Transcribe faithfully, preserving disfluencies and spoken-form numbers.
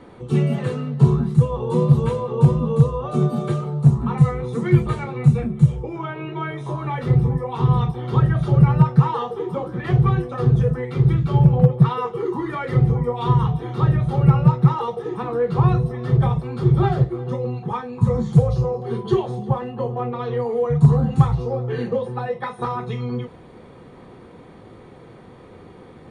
Just like a sardine.